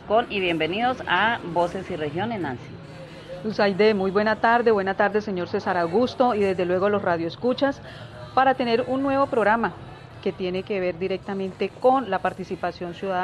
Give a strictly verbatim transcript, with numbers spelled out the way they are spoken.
Con y bienvenidos a Voces y Regiones, Nancy. Luzaide, muy buena tarde, buena tarde señor César Augusto y desde luego los radioescuchas para tener un nuevo programa que tiene que ver directamente con la participación ciudadana.